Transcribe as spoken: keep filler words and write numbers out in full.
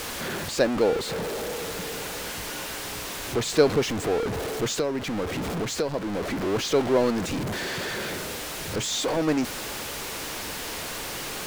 Same goals. We're still pushing forward. We're still reaching more people. We're still helping more people. We're still growing the team. There's so many